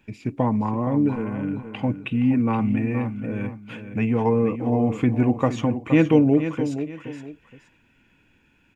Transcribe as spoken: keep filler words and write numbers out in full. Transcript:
Et c'est pas mal, euh, tranquille, la mer. euh, D'ailleurs, euh, on fait des locations bien dans l'eau presque.